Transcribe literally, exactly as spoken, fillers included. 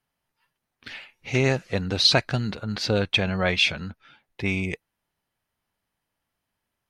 Here in the second and third generation, the